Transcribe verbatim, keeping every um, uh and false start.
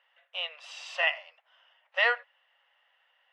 insane. They're